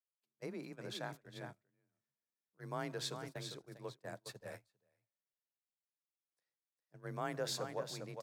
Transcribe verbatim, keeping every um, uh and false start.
maybe even this afternoon, remind us of the things that we've looked at today. And remind us of what we need